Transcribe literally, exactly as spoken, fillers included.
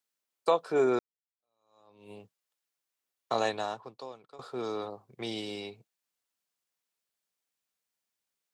ก็คือ เอ่อ อะไรนะคุณต้น ก็คือมี